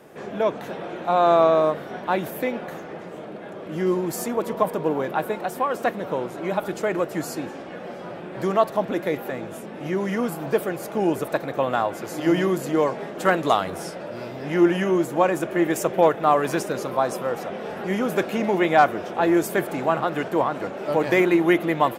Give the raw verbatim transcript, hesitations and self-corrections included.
Look, uh, I think you see what you're comfortable with. I think as far as technicals, you have to trade what you see. Do not complicate things. You use different schools of technical analysis. You use your trend lines. You'll use what is the previous support, now resistance, and vice versa. You use the key moving average. I use fifty, one hundred, two hundred okay. for daily, weekly, monthly.